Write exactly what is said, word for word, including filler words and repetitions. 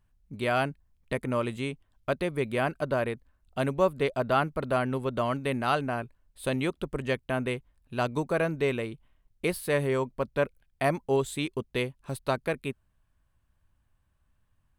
ਗਿਆਨ, ਟੈਕਨੋਲੋਜੀ ਅਤੇ ਵਿਗਿਆਨ ਅਧਾਰਿਤ ਅਨੁਭਵ ਦੇ ਅਦਾਨ ਪ੍ਰਦਾਨ ਨੂੰ ਵਧਾਉਣ ਦੇ ਨਾਲ ਨਾਲ ਸੰਯੁਕਤ ਪ੍ਰੋਜੈਕਟਾਂ ਦੇ ਲਾਗੂਕਰਨ ਦੇ ਲਈ ਇਸ ਸਹਿਯੋਗ ਪੱਤਰ ਐੱਮ ਓ ਸੀ ਉੱਤੇ ਹਸਤਾਖਰ ਕੀਤੇ